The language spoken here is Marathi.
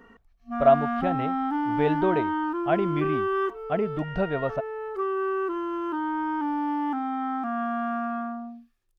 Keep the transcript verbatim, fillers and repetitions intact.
प्रामुख्याने वेलदोडे आणि मिरी आणि दुग्ध व्यवसाय